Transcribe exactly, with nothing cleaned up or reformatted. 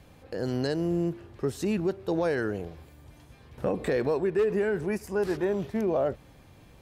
and then proceed with the wiring. Okay, what we did here is we slid it into our